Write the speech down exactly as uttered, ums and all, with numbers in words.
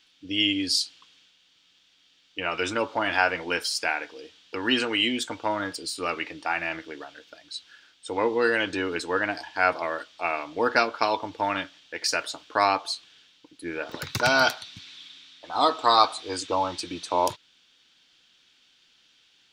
these, you know, there's no point in having lifts statically. The reason we use components is so that we can dynamically render things. So what we're going to do is we're going to have our um, workout call component accept some props. We'll do that like that. And our props is going to be tall.